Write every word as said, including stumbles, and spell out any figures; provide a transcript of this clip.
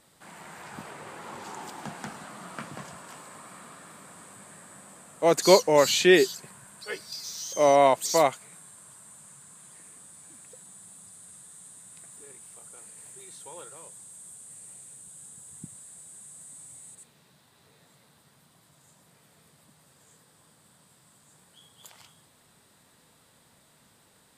Oh, it's go. Oh shit. Oh fuck. Dirty fucker. You swallowed it all.